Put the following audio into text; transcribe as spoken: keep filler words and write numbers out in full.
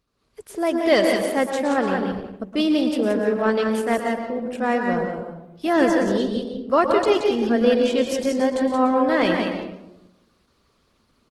It's like this, said Charlie, appealing to everyone except the poor driver. Here's me. Got you taking her ladyship's dinner tomorrow night.